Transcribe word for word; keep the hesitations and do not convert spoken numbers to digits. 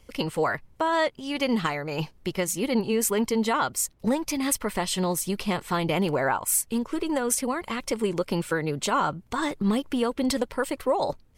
looking for. But you didn't hire me because you didn't use LinkedIn Jobs. LinkedIn has professionals you can't find anywhere else, including those who aren't actively looking for a new job, but might be open to the perfect role,